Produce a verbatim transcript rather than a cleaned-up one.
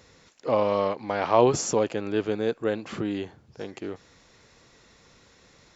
Uh, my house so I can live in it rent free. Thank you.